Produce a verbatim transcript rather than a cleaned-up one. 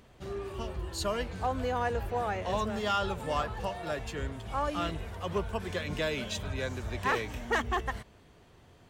Pop, sorry? On the Isle of Wight. On well. the Isle of Wight, pop legend. Are you? And I will probably get engaged at the end of the gig.